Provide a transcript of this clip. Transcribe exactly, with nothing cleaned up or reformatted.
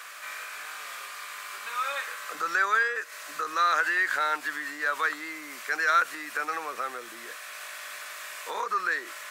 ਦੁੱਲੇ ਓਏ ਦੁੱਲਾ ਹਜੇ ਖਾਣ ਚ ਬਿਜੀ ਆ ਭਾਈ, ਕਹਿੰਦੇ ਆਹ ਚੀਜ਼ ਤਾਂ ਇਹਨਾਂ ਨੂੰ ਮਸਾਂ ਮਿਲਦੀ ਹੈ। ਉਹ ਦੁੱਲੇ